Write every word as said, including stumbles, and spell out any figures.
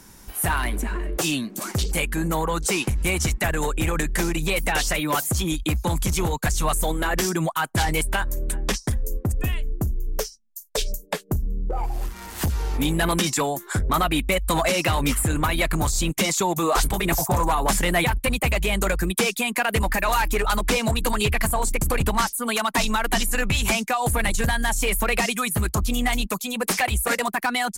サインインテクノロジーデジタルを彩るクリエイター社員は土一本記事を歌詞はそんなルールもあったんですか。みんなの日常学びペットの映画を見つつ毎役も進展勝負足飛びの心は忘れないやってみたが原動力未経験からでも香川開けるあのペイもみともにかさをしてストリートまっすぐの山対丸太にする B 変化をオフェない柔軟なしそれがリズム時に何時にぶつかりそれでも高めを